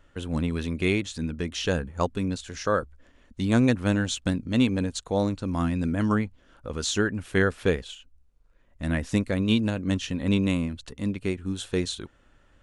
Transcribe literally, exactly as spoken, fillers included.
When he was engaged in the big shed helping Mister Sharp, the young inventor spent many minutes calling to mind the memory of a certain fair face, and I think I need not mention any names to indicate whose face it was.